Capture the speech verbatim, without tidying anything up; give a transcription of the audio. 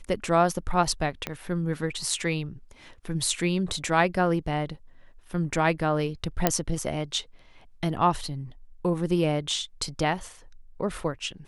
that draws the prospector from river to stream, from stream to dry gully bed, from dry gully to precipice edge, and often over the edge to death or fortune.